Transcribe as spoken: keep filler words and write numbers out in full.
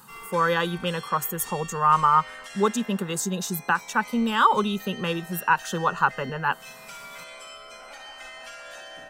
Euphoria, you've been across this whole drama. What do you think of this? Do you think she's backtracking now, or do you think maybe this is actually what happened and that